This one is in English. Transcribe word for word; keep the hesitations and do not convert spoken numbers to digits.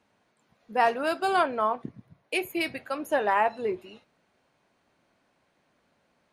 Valuable or not, if he becomes a liability.